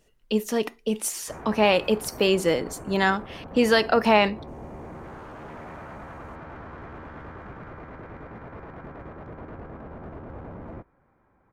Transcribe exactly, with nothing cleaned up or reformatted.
It's like, it's, okay, it's phases, you know? He's like, okay.